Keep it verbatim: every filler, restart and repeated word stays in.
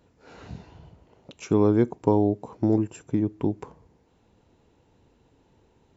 человек паук мультик ютуб